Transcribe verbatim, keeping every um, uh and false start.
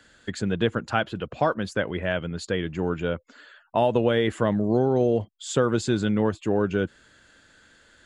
and the different types of departments that we have in the state of Georgia, all the way from rural services in North Georgia